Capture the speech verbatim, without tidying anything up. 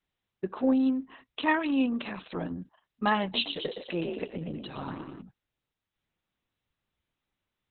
The Queen, carrying Catherine, managed to escape in time.